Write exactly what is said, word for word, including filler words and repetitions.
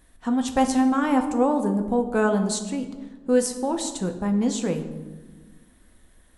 How much better am I, after all, than the poor girl in the street, who is forced to it by misery?